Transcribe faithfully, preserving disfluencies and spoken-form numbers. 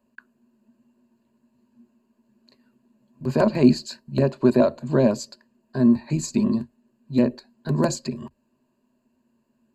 Without haste, yet without rest, unhasting, yet unresting.